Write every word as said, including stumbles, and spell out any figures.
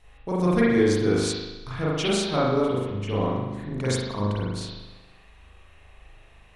Well, the thing is this. I have just had a letter from John. You can guess the contents.